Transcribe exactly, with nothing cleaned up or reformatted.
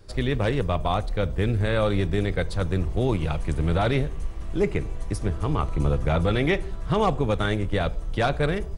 इसके लिए भाई अब आज का दिन है और ये दिन एक अच्छा दिन हो, ये आपकी जिम्मेदारी है, लेकिन इसमें हम आपके मददगार बनेंगे। हम आपको बताएंगे कि आप क्या करें